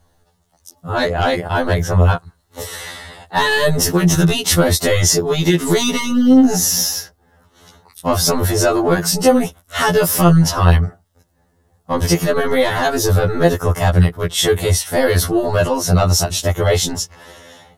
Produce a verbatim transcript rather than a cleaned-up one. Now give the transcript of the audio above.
I, I, I make some of that. And went to the beach most days. We did readings of some of his other works and generally had a fun time. One particular memory I have is of a medical cabinet which showcased various wall medals and other such decorations.